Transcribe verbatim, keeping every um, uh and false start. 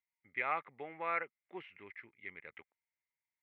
بیٛاکھ بوموار کُس دۄہ چھُ ییٚمہِ رٮ۪تُک؟